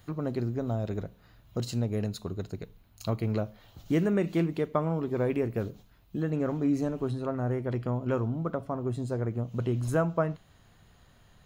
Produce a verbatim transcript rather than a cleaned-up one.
பண்ணிக்கிறதுக்கு நான் இருக்கிறேன், ஒரு சின்ன கைடன்ஸ் கொடுக்கறதுக்கு. ஓகேங்களா? எந்தமாரி கேள்வி கேட்பாங்கன்னு உங்களுக்கு ஒரு ஐடியா இருக்காது. இல்லை நீங்கள் ரொம்ப ஈஸியான கொஷின்ஸ்லாம் நிறைய கிடைக்கும், இல்லை ரொம்ப டஃப்பான கொஷின்ஸாக கிடைக்கும். But exam point